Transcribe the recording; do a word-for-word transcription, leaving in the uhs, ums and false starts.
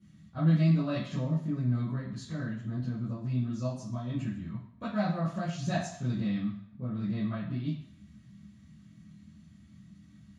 I regained the lake shore, feeling no great discouragement over the lean results of my interview, but rather a fresh zest for the game, whatever the game might be.